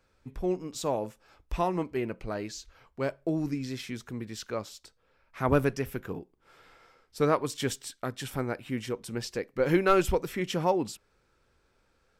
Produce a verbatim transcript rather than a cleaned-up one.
Importance of Parliament being a place where all these issues can be discussed, however difficult. So that was just, I just found that hugely optimistic. But who knows what the future holds?